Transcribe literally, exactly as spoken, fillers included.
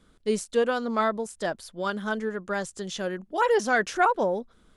They stood on the marble steps, one hundred abreast, and shouted, "What is our trouble?"